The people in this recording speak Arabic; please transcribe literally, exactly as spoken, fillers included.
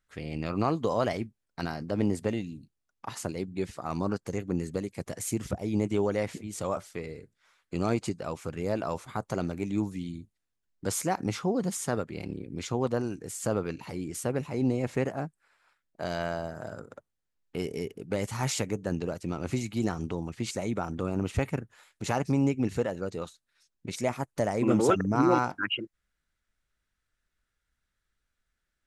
يعني رونالدو اه لعيب، انا ده بالنسبه لي احسن لعيب جه في- على مر التاريخ بالنسبه لي كتاثير في اي نادي هو لعب فيه، سواء في يونايتد او في الريال او في حتى لما جه اليوفي. بس لا، مش هو ده السبب، يعني مش هو ده السبب الحقيقي. السبب الحقيقي ان هي فرقه آه إيه- إيه، بقت هشه جدا دلوقتي. ما ما فيش جيل عندهم، ما فيش لعيبه عندهم. يعني مش فاكر، مش عارف مين نجم الفرقه دلوقتي اصلا. مش لاقي حتى لعيبه ما بقول لك هي مسمعه. عشان